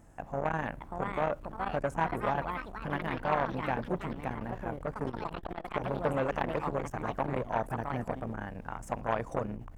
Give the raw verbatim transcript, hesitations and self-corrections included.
เพราะว่าผมก็พอจะทราบอยู่ว่าพนักงานก็มีการพูดถึงกันนะครับก็คือตรงๆเลยละกันก็คือบริษัทเราต้องเลย์ออฟพนักงานจากประมาณสองร้อยคน